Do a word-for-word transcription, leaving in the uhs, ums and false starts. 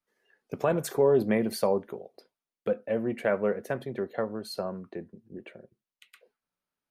The planet's core is made of solid gold, but every traveler attempting to recover some didn't return.